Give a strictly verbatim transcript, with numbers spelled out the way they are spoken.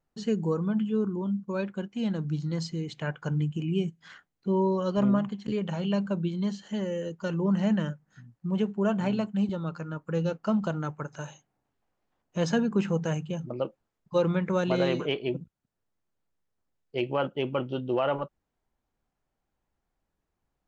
जैसे गवर्नमेंट जो loan provide करती है ना बिजनेस स्टार्ट करने के लिए, तो अगर मान हम्म। के चलिए ढाई लाख का बिजनेस है का लोन है ना, मुझे पूरा ढाई हम्म। लाख नहीं जमा करना पड़ेगा, कम करना पड़ता है। ऐसा भी कुछ होता है क्या मतलब गवर्नमेंट वाले? मतलब एक, एक, एक, एक बार एक बार दो- दोबारा